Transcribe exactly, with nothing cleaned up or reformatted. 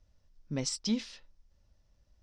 Mastiff